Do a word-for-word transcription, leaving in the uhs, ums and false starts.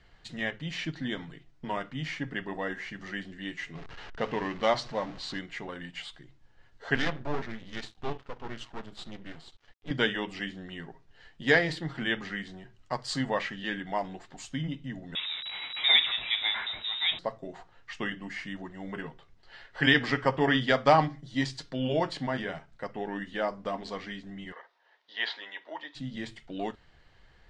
не о пище тленной, но о пище, пребывающей в жизнь вечную, которую даст вам Сын Человеческий. Хлеб Божий есть тот, который сходит с небес и дает жизнь миру. Я есть хлеб жизни. Отцы ваши ели манну в пустыне и умерли. Таков, что идущий его не умрет. Хлеб же, который я дам, есть плоть моя, которую я отдам за жизнь мира. Если не будете есть плоть